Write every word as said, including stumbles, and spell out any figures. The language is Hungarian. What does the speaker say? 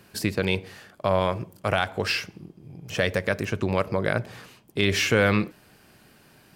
pusztítani a, a rákos sejteket és a tumort magát. És